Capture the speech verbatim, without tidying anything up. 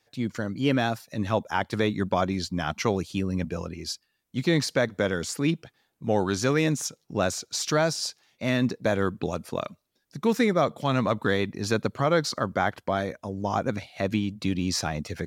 you from E M F and help activate your body's natural healing abilities. You can expect better sleep, more resilience, less stress, and better blood flow. The cool thing about Quantum Upgrade is that the products are backed by a lot of heavy-duty scientific